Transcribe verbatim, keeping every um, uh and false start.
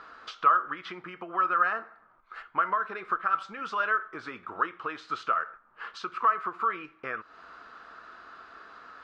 Start reaching people where they're at? My Marketing for Cops newsletter is a great place to start. Subscribe for free and